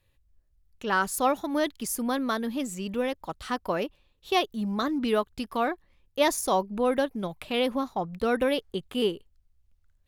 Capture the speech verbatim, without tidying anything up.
ক্লাছৰ সময়ত কিছুমান মানুহে যিদৰে কথা কয় সেয়া ইমান বিৰক্তিকৰ। এয়া চকবোৰ্ডত নখেৰে হোৱা শব্দৰ দৰে একেই।